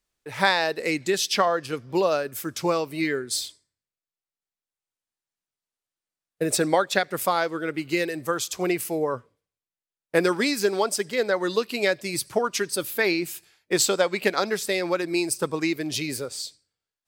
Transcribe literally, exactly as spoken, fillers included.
had a discharge of blood for twelve years. And it's in Mark chapter five. We're going to begin in verse twenty-four. And the reason, once again, that we're looking at these portraits of faith is so that we can understand what it means to believe in Jesus.